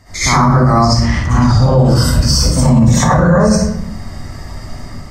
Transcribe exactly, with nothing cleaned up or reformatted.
Shocker Girls, that whole thing, Shocker Girls.